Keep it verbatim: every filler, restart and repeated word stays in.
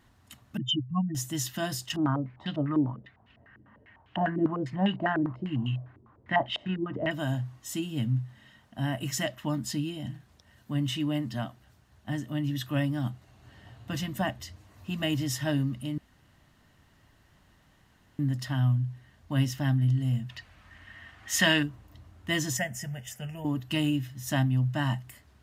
But she promised this first child to the Lord, and there was no guarantee that she would ever see him uh, except once a year when she went up, as when he was growing up. But in fact, he made his home in, in the town where his family lived. So there's a sense in which the Lord gave Samuel back